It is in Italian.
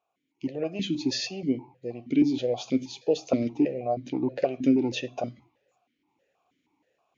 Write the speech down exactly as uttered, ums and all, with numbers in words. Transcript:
Il lunedì successivo le riprese sono state spostate in un'altra località della città.